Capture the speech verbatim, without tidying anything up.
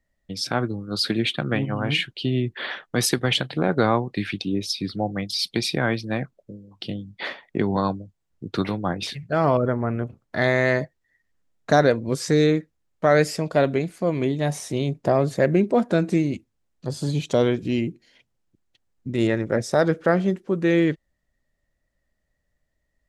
Quem sabe dos meus filhos também. Eu Uhum. acho que vai ser bastante legal dividir esses momentos especiais, né, com quem eu amo e tudo mais. Que da hora, mano. É, cara, você parece ser um cara bem família assim e tal. É bem importante essas histórias de, de aniversário pra gente poder